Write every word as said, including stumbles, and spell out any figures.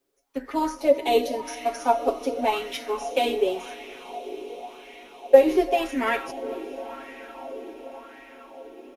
The causative agents of suboptic mange or scabies. Both of these mites